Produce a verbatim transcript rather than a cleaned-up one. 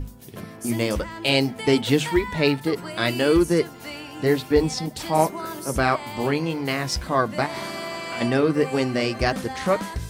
Yeah. You nailed it. And they just repaved it. I know that there's been some talk about bringing NASCAR back. I know that when they got the truck